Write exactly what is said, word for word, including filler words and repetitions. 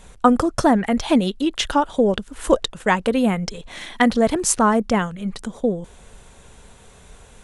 Uncle Clem and Henny each caught hold of a foot of Raggedy Andy and let him slide down into the hole.